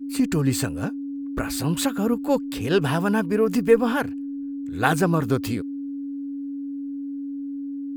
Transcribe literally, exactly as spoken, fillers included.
सी टोलीसँग प्रशंसकहरूको खेल भावना विरोधी व्यवहार लाजमर्दो थियो।